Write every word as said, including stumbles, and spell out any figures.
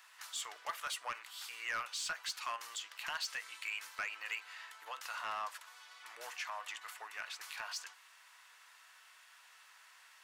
So with this one here, six turns, you cast it, you gain binary. You want to have more charges before you actually cast it.